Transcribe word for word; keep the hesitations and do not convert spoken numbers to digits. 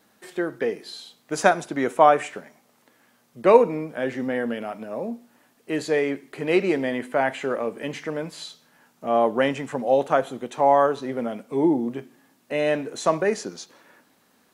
Shifter bass. This happens to be a five string. Godin, as you may or may not know, is a Canadian manufacturer of instruments uh, ranging from all types of guitars, even an oud, and some basses.